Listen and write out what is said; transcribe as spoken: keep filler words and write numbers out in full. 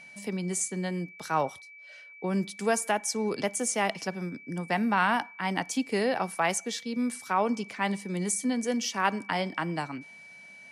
Feministinnen braucht. Und du hast dazu letztes Jahr, ich glaube im November, einen Artikel auf Weiß geschrieben, Frauen, die keine Feministinnen sind, schaden allen anderen.